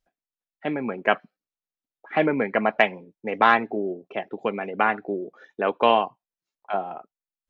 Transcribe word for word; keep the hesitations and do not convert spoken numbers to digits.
ให้มันเหมือนกับให้มันเหมือนกับมาแต่งในบ้านกูแขกทุกคนมาในบ้านกูแล้วก็เอ่อ